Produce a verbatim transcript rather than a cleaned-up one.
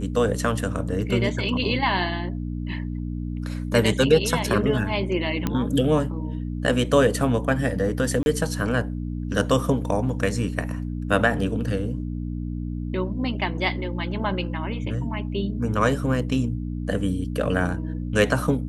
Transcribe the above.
thì tôi ở trong trường hợp đấy tôi Người ta nghĩ là sẽ nghĩ họ là tại người ta vì tôi sẽ biết nghĩ chắc là yêu chắn đương là hay gì đấy, đúng ừm, không? đúng rồi. Ừ. Tại vì tôi ở trong mối quan hệ đấy tôi sẽ biết chắc chắn là là tôi không có một cái gì cả, và bạn ấy cũng thế. Đúng, mình cảm nhận được mà, nhưng mà mình nói thì sẽ Đấy, không ai tin. mình nói không ai tin, tại vì kiểu là Ừm. người ta không